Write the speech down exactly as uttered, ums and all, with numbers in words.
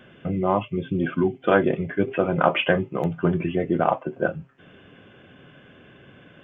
Danach müssen die Flugzeuge in kürzeren Abständen und gründlicher gewartet werden.